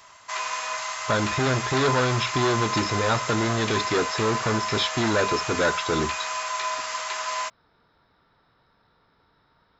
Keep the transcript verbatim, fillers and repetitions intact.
Beim P und P-Rollenspiel wird dies in erster Linie durch die Erzählkunst des Spielleiters bewerkstelligt.